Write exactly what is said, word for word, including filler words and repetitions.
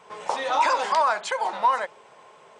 Come on, triple money.